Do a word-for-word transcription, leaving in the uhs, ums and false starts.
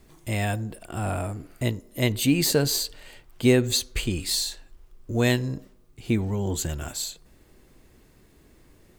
And um, and and Jesus gives peace when he rules in us.